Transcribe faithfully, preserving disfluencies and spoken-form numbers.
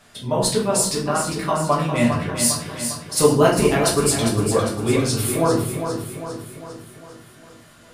Most of us did not become money managers, so let the experts do the work. Believe it's affordable.